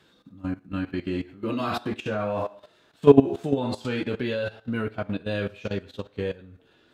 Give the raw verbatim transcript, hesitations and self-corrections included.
no no biggie. We've got a nice big shower, full full ensuite. There'll be a mirror cabinet there with a shaver socket and